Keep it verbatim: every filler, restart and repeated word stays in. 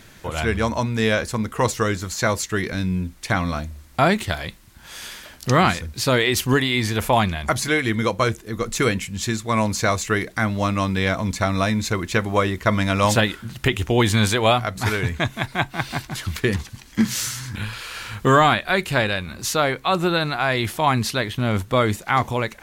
Absolutely, on, on the uh, it's on the crossroads of South Street and Town Lane. Okay, right. So it's really easy to find then. Absolutely, and we've got both. We've got two entrances, one on South Street and one on the uh, on Town Lane. So whichever way you're coming along, so pick your poison, as it were. Absolutely. Jump in. Right, okay then. So other than a fine selection of both alcoholic